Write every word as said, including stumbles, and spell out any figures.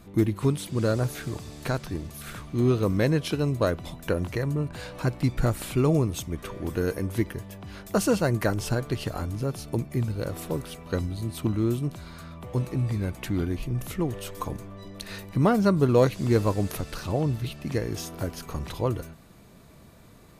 über die Kunst moderner Führung. Katrin, frühere Managerin bei Procter and Gamble, hat die Perfluence-Methode entwickelt. Das ist ein ganzheitlicher Ansatz, um innere Erfolgsbremsen zu lösen und in den natürlichen Flow zu kommen. Gemeinsam beleuchten wir, warum Vertrauen wichtiger ist als Kontrolle.